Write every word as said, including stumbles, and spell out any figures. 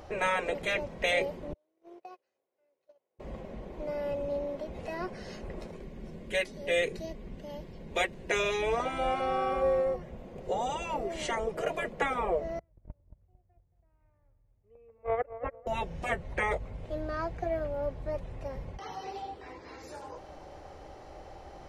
ನಾನು ಕೆಟ್ಟೆ, ಕೆಟ್ಟೆ ಭಟ್ಟ. ಓ ಶಂಕರ ಭಟ್ಟ, ಒಬ್ಬಟ್ಟ ಒಬ್ಬಟ್ಟ